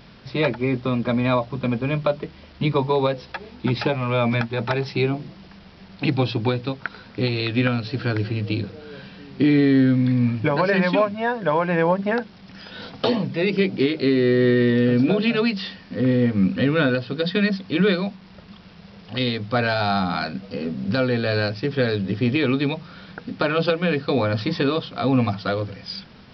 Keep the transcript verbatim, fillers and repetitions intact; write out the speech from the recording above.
Decía que todo encaminaba justamente un empate. Niko Kovacs y Serna nuevamente aparecieron y por supuesto eh, dieron cifras definitivas. Eh, los goles de Bosnia, los goles de Bosnia. Te dije que eh, Muslinovic eh, en una de las ocasiones y luego eh, para eh, darle la, la cifra definitiva, el último, para no salirme dijo, bueno, si hice dos, a uno más, hago tres.